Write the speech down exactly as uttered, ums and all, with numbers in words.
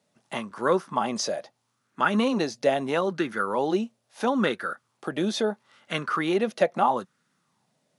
and growth mindset. My name is Daniele Di Veroli, filmmaker, producer, and creative technologist.